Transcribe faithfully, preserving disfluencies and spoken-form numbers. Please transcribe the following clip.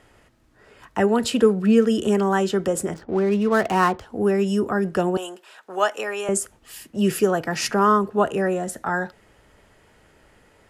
I want you to really analyze your business, where you are at, where you are going, what areas you feel like are strong, what areas are